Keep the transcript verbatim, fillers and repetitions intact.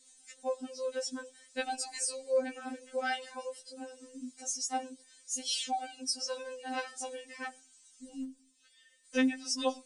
So, dass man, wenn man sowieso immer nur einkauft, dass es dann sich schon zusammen äh, sammeln kann. Dann gibt es noch